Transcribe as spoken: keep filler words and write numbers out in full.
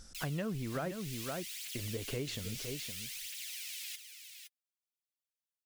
I know he writes, I know he writes in vacations. vacations.